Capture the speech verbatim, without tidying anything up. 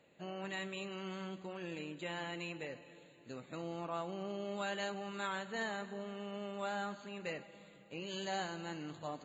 من كل جانب دحورا ولهم عذاب واصب إلا من خطف